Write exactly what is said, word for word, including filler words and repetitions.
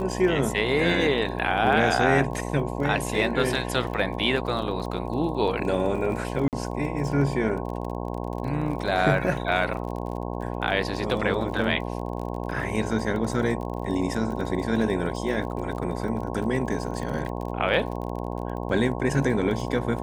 socio. Sí, ah, suerte, no fue, haciéndose el sorprendido cuando lo buscó en Google. No, no, no lo busqué, socio. Mm, claro, claro. A ver, socito, no, pregúntame. Ay, socio, algo sobre el inicio, los inicios de la tecnología, como la conocemos actualmente, socio. A ver. A ver. ¿Cuál empresa tecnológica fue